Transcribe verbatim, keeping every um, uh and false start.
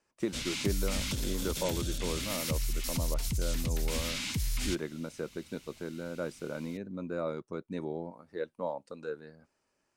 tilskuerbildet i løpet av alle disse årene er at det kan ha vært noe uregelmessigheter knyttet til reiseregninger, men det er jo på et nivå helt noe annet enn det vi